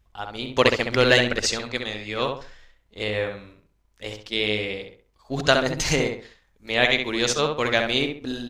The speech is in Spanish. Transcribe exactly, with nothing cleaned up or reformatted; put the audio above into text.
a mí, por ejemplo, la impresión que me dio eh, es que justamente, mira qué curioso, porque a mí